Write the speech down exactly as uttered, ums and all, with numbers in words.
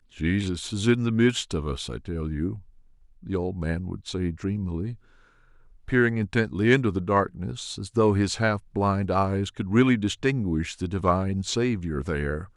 "Jesus is in the midst of us, I tell you," the old man would say dreamily, peering intently into the darkness, as though his half-blind eyes could really distinguish the divine Savior there.